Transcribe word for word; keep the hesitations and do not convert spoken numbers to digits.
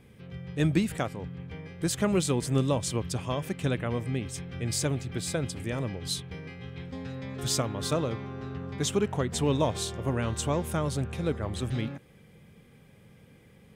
In beef cattle, this can result in the loss of up to half a kilogram of meat in seventy percent of the animals. For San Marcelo, this would equate to a loss of around twelve thousand kilograms of meat